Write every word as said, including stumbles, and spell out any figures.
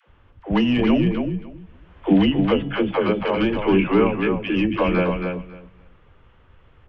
Oui et non. Oui, parce que ça va permettre aux joueurs d'être payés par la,